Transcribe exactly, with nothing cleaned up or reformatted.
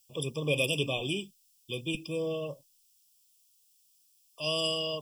Perbedaannya di Bali lebih ke uh,